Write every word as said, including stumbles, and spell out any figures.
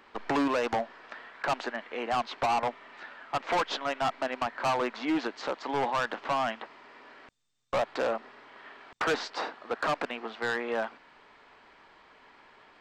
The Blue Label comes in an eight ounce bottle. Unfortunately, not many of my colleagues use it, so it's a little hard to find. But uh, Prist, the company, was very uh,